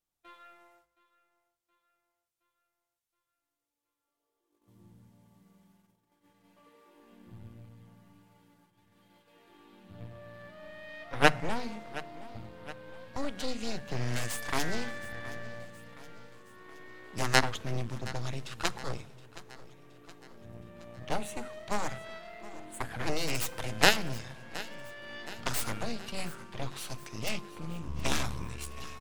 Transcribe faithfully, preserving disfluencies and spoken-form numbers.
В одной удивительной стране, я нарочно не буду говорить в какой, до сих пор сохранились предания о событиях трехсотлетней давности.